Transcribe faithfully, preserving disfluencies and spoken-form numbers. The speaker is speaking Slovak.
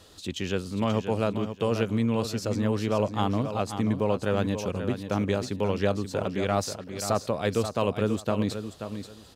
Čiže z môjho pohľadu to, že v minulosti sa zneužívalo, áno, a s tým by bolo treba niečo robiť. Tam by asi bolo žiaduce, aby raz sa to aj dostalo pred ústavný